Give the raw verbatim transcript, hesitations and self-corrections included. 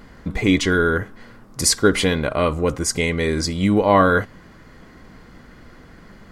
pager description of what this game is. You are